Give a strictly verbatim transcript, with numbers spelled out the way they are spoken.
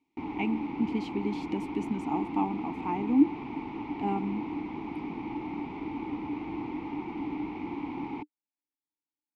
Eigentlich will ich das Business aufbauen auf Heilung. Ähm